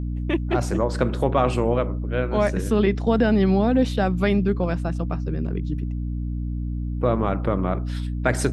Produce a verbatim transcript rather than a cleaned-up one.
Ah, c'est bon, c'est comme trois par jour à peu près. Là, ouais, c'est... sur les trois derniers mois, là, je suis à vingt-deux conversations par semaine avec G P T. Pas mal, pas mal. Fait que c'est